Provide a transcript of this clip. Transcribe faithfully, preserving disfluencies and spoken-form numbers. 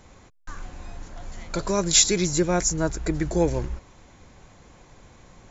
как влада а четыре издевается над кобяковым